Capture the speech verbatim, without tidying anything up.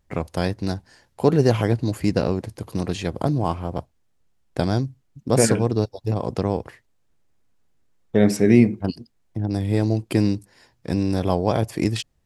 بتاعتنا. كل دي حاجات مفيدة أوي للتكنولوجيا بأنواعها بقى. تمام. بس فعلا. برضه هي ليها أضرار. كلام سليم. يعني يعني هي ممكن إن لو وقعت في إيد